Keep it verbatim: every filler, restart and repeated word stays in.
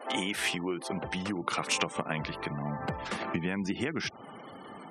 E-Fuels und Biokraftstoffe eigentlich genau? Wie werden sie hergestellt?